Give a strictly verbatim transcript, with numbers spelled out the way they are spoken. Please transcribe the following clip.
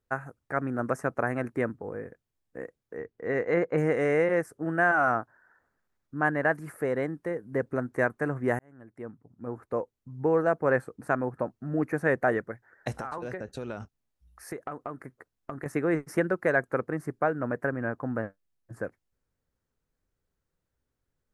caminando hacia atrás en el tiempo. eh, eh, eh, eh, eh, eh, es una manera diferente de plantearte los viajes en el tiempo. Me gustó burda por eso. O sea, me gustó mucho ese detalle, pues. Está chula, Aunque, está chula. sí, au- aunque, aunque sigo diciendo que el actor principal no me terminó de convencer.